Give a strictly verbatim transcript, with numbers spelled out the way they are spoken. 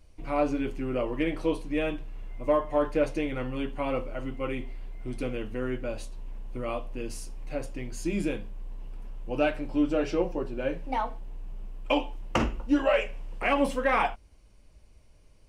Positive through it all. We're getting close to the end of our park testing, and I'm really proud of everybody who's done their very best throughout this testing season. Well, that concludes our show for today. No. Oh, you're right. I almost forgot.